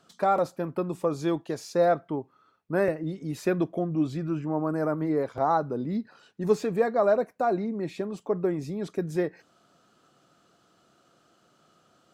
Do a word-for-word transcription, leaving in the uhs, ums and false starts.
os caras tentando fazer o que é certo, né, e, e sendo conduzidos de uma maneira meio errada ali, e você vê a galera que tá ali mexendo os cordõezinhos, quer dizer...